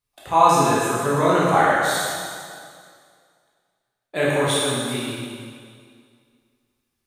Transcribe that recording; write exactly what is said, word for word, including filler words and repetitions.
positive for coronavirus. And of course, when the